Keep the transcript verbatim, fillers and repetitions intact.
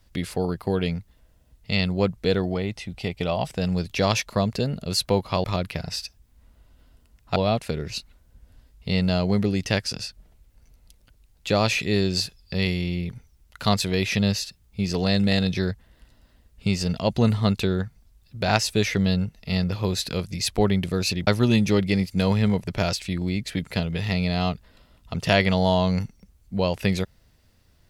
before recording. And what better way to kick it off than with Josh Crumpton of Spoke Hollow Podcast. Hollow Outfitters in uh, Wimberley, Texas. Josh is a conservationist. He's a land manager. He's an upland hunter, bass fisherman, and the host of the Sporting Diversity. I've really enjoyed getting to know him over the past few weeks. We've kind of been hanging out. I'm tagging along while things are...